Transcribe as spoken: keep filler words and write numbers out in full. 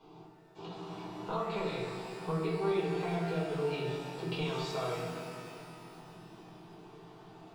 Okay, we're getting ready to pack up and leave the campsite.